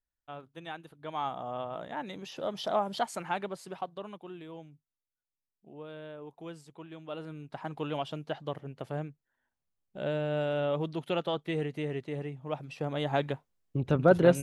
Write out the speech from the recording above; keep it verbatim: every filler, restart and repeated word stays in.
الدنيا عندي في الجامعة آه، يعني مش مش مش أحسن حاجة، بس بيحضرونا كل يوم و... وكويز كل يوم بقى، لازم امتحان كل يوم عشان تحضر، أنت فاهم. آه، والدكتورة تقعد تهري تهري تهري، والواحد مش فاهم أي حاجة. انت في أنت بدري يا اسطى،